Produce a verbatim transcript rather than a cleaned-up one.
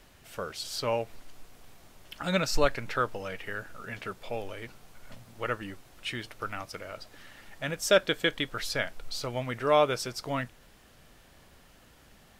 first. So I'm going to select interpolate here, or interpolate, whatever you choose to pronounce it as. And it's set to fifty percent. So when we draw this, it's going